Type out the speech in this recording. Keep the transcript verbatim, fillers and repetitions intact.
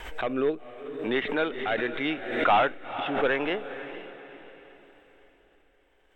हम लोग national identity card issue करेंगे।